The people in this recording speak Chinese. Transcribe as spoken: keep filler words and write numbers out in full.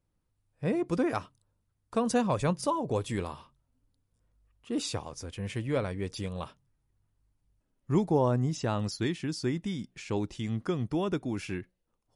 哎，不对啊，刚才好像造过句了。这小子真是越来越精了。如果你想随时随地收听更多的故事，